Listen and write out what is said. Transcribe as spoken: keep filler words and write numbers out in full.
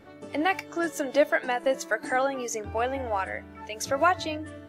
And that concludes some different methods for curling using boiling water. Thanks for watching!